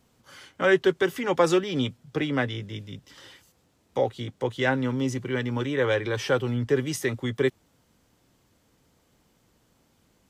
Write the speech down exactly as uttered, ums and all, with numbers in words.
Ho detto, e perfino Pasolini, prima di, di, di pochi, pochi anni o mesi prima di morire, aveva rilasciato un'intervista in cui pre